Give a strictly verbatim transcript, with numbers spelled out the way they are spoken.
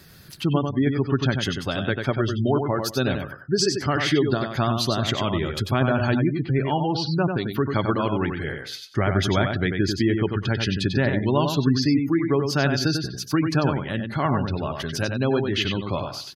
two-month vehicle protection plan that covers more parts than ever. Visit carshield.com slash audio to find out how you can pay almost nothing for covered auto repairs. Drivers who activate this vehicle protection today will also receive free roadside assistance, free towing, and car rental options at no additional cost.